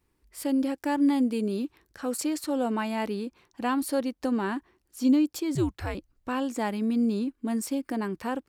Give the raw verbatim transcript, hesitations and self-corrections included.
सन्ध्याकार नन्दीनि खावसे सल'मायारि रामचरितमआ जिनैथि जौथाइ पाल जारिमिननि मोनसे गोनांथार